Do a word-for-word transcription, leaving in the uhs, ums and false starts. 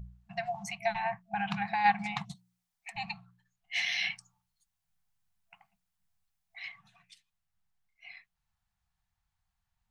de música para relajarme.